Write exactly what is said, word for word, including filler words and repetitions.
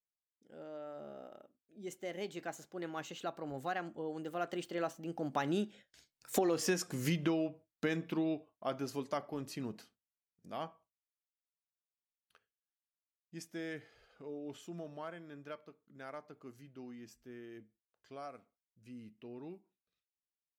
este rege, ca să spunem așa, și la promovarea, undeva la treizeci și trei la sută din companii folosesc video pentru a dezvolta conținut. Da? Este o sumă mare, ne îndreaptă, ne arată că video este clar viitorul.